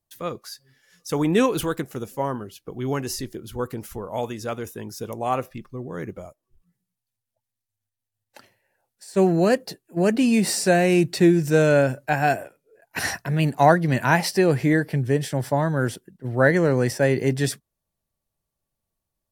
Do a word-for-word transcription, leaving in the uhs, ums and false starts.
folks. So we knew it was working for the farmers, but we wanted to see if it was working for all these other things that a lot of people are worried about. So what what do you say to the, uh, I mean, argument? I still hear conventional farmers regularly say it just